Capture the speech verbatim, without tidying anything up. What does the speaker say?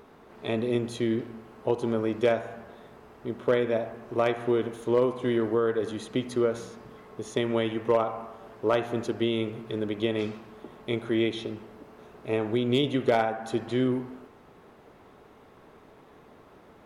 and into ultimately death. We pray that life would flow through your word as you speak to us, the same way you brought life into being in the beginning, in creation. And we need you, God, to do